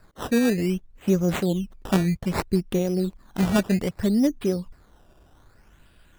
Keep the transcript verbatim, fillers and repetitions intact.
Surely he was on, panted Big Ellie. I haven't a pin in the deal.